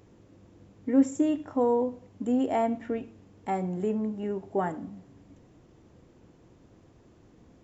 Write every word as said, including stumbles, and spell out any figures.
Lucy Koh D N Pritt and Lim Yew Kuan